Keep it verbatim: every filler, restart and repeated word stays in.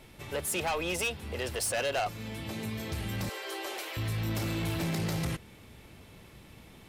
Let's see how easy it is to set it up.